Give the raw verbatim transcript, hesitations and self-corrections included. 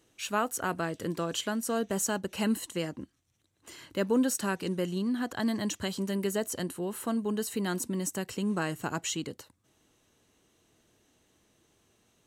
Schwarzarbeit in Deutschland soll besser bekämpft werden. Der Bundestag in Berlin hat einen entsprechenden Gesetzentwurf von Bundesfinanzminister Klingbeil verabschiedet.